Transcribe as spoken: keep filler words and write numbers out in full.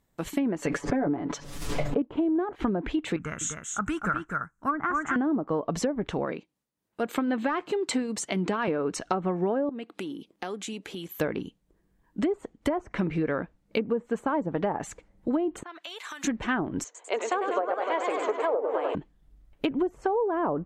A famous experiment. It came not from a petri dish, a beaker, a beaker or an astronomical observatory, but from the vacuum tubes and diodes of a Royal McBee L G P thirty. This desk computer, it was the size of a desk, weighed some eight hundred pounds and sounded like a passing propeller plane. It was so loud